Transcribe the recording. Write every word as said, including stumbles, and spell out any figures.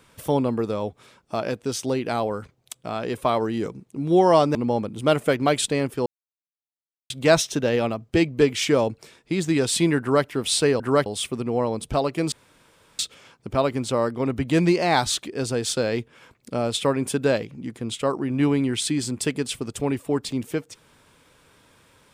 phone number, though, uh, at this late hour, uh, if I were you. More on that in a moment. As a matter of fact, Mike Stanfield, guest today on a big, big show. He's the uh, Senior Director of Sales Directors for the New Orleans Pelicans. The Pelicans are going to begin the ask, as I say, uh, starting today. You can start renewing your season tickets for the twenty fourteen fifteen